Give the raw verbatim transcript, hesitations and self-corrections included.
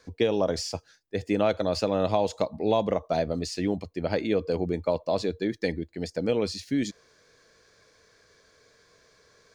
kellarissa tehtiin aikanaan sellainen hauska labrapäivä, missä jumpattiin vähän I O T-hubin kautta asioiden yhteenkytkemistä. Meillä oli siis fyysisesti